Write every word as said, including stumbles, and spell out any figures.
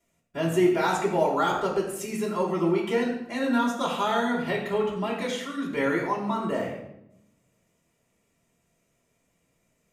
Penn State basketball wrapped up its season over the weekend and announced the hire of head coach Micah Shrewsberry on Monday.